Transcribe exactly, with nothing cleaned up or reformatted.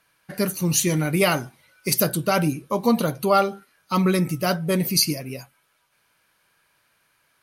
de caràcter funcionarial, estatutari o contractual amb l'entitat beneficiària.